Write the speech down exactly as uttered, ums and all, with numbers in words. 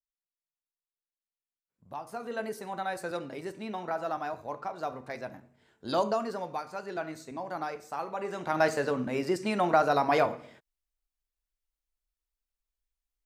बाक्सा जिल्लानि सिङाव थानाय सेजौ नैजिस्नि नं राजा लामायाव हरखाब जाब्रबथाय जादों। लकडाउननि समाव बाक्सा जिल्लानि सिङाव थानाय सालबारिजों थांनाय सेजौ नैजिस्नि नं राजा लामायाव